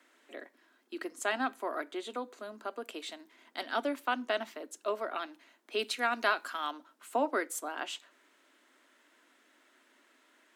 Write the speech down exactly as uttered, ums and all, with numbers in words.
You can sign up for our digital plume publication and other fun benefits over on patreon.com forward slash